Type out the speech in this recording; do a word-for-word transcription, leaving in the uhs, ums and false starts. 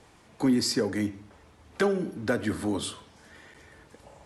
conheci alguém tão dadivoso.